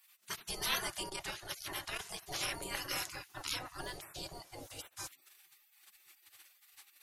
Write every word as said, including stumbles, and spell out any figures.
Die Nase ging jedoch nach einer deutlichen Heimniederlage und einem Unentschieden in Duisburg